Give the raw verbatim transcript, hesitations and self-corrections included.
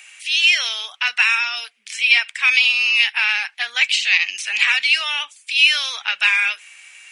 feel about the upcoming uh, elections, and how do you all feel about